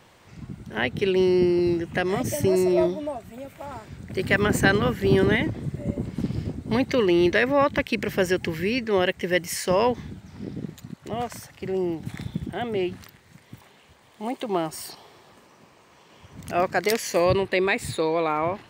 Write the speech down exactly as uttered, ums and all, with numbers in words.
Ai, que lindo, tá mansinho. Tem que amassar novinho, né? É. Muito lindo. Aí eu volto aqui para fazer outro vídeo, uma hora que tiver de sol. Nossa, que lindo. Amei. Muito manso. Ó, cadê o sol? Não tem mais sol lá, ó.